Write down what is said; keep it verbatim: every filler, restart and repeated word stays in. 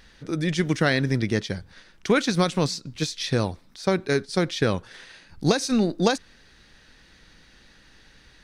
YouTube will try anything to get you. Twitch is much more just chill. So uh, so chill. Less and less.